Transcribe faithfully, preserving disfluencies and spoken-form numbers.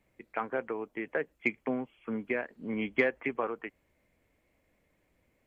장사도 되다 직동 순계 니게 티바로 되